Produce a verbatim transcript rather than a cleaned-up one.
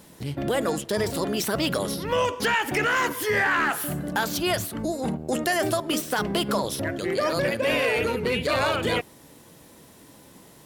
Bueno, ustedes son mis amigos. ¡Muchas gracias! Así es, uh, ustedes son mis amigos. Yo quiero tener un millón de...